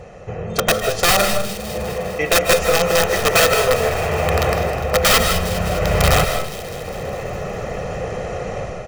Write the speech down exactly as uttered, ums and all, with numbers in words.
Cepat besar, tidak berserang dengan tipical driver. Oke.